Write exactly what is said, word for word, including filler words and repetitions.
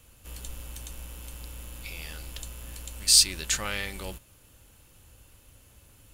And we see the triangle